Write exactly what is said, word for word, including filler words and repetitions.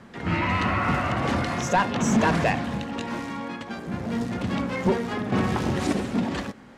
Stop, stop that.